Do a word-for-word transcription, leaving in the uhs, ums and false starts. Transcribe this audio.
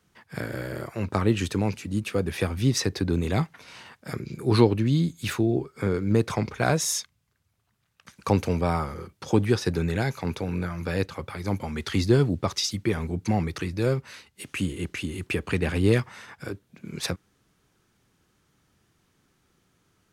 Heu, on parlait justement, tu dis, tu vois, de faire vivre cette donnée-là. Hem, aujourd'hui, il faut, heu, mettre en place, quand on va, heu, produire cette donnée-là, quand on a on va être, par exemple, en maîtrise d'œuvre ou participer à un groupement en maîtrise d'œuvre et puis et puis et puis après derrière, heu, ça